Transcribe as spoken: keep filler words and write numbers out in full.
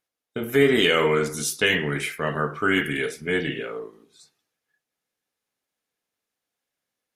The video is distinguished from her previous videos.